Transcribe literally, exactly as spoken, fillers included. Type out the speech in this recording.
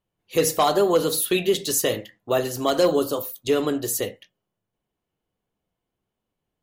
His father was of Swedish descent while his mother was of German descent.